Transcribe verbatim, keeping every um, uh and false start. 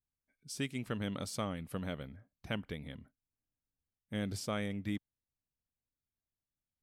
seeking from him a sign from heaven, tempting him, and sighing deeply.